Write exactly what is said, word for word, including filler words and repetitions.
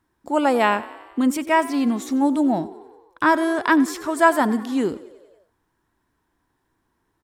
गलाया मोनसे गाज्रि नसुङाव दङ आरो आं सिखाव जाजानो गियो।